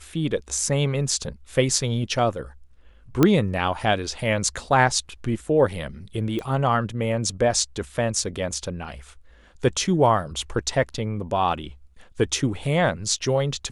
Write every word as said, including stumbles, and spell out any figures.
feet at the same instant, facing each other. Brian now had his hands clasped before him in the unarmed man's best defense against a knife, the two arms protecting the body, the two hands joined to